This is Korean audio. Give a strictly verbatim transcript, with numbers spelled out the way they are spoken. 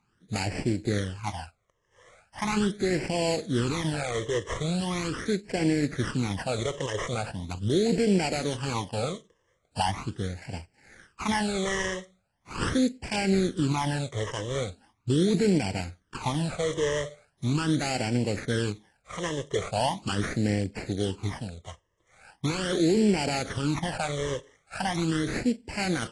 마시게 하라. 하나님께서 예레미야에게 분노의 술잔을 주시면서 이렇게 말씀하십니다. 모든 나라로 하여금 마시게 하라. 하나님의 심판이 임하는 대상이 모든 나라, 전 세계에 임한다라는 것을 하나님께서 말씀해 주고 계십니다. 왜 온 나라 전 세상이 하나님의 심판 앞에